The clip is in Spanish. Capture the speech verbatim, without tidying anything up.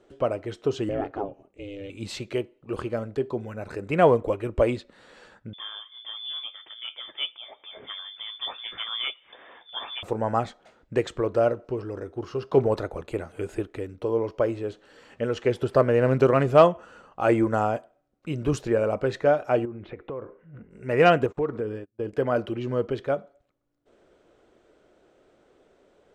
para que esto se lleve a cabo. Eh, y sí que, lógicamente, como en Argentina o en cualquier país de forma más de explotar pues los recursos como otra cualquiera. Es decir, que en todos los países en los que esto está medianamente organizado hay una industria de la pesca, hay un sector medianamente fuerte de, del tema del turismo de pesca